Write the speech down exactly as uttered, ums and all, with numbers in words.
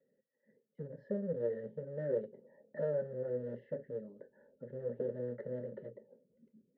In Australia he married Ellen Marina Sheffield of New Haven, Connecticut.